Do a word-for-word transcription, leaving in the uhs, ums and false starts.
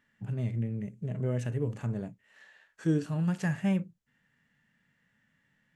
แผนกหนึ่งเนี่ยเนี่ยบริษัทที่ผมทำเนี่ยแหละคือเขามักจะให้